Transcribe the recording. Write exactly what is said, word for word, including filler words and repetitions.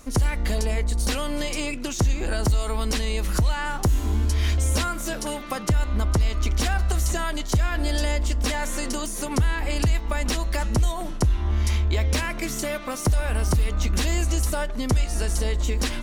Закалечат струны их души, разорванные в хлам. Солнце упадет на плечи, к черту все ничего не лечит. Я сойду с ума или пойду ко дну. Я, как и все, простой разведчик, в жизни сотни миль засечек.